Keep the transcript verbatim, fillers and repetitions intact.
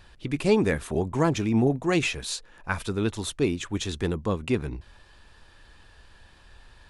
He became therefore gradually more gracious after the little speech which has been above given.